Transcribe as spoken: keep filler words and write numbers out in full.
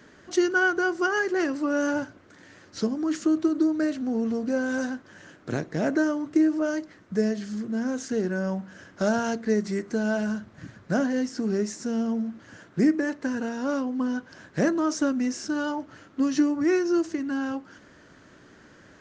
De nada vai levar, somos fruto do mesmo lugar. Para cada um que vai, dez nascerão a acreditar na ressurreição. Libertar a alma é nossa missão no juízo final.